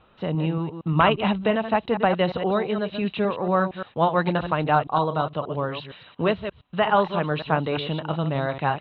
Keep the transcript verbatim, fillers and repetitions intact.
and you might have been affected by this or in the future, or, well, we're going to find out all about the ors with the Alzheimer's Foundation of America.